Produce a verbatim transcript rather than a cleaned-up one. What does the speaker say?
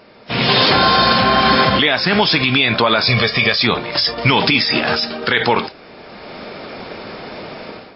Le hacemos seguimiento a las investigaciones, noticias, reportajes.